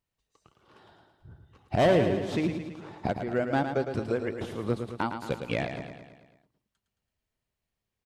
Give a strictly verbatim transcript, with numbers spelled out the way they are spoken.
Hey, Lucy, have you remembered the lyrics for the anthem yet?